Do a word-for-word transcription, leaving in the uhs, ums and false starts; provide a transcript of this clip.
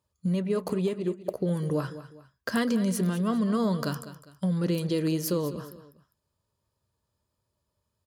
n'ebyokurya ebirikukundwa kandi nizimanywa munonga omu murengye rw'Izooba.